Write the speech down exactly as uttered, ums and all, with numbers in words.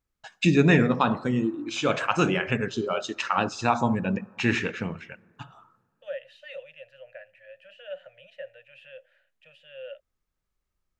具体的内容的话，你可以需要查字典，甚至是要去查其他方面的内知识，是不是？对，是有一点这种感觉，就是很明显的，就是就是。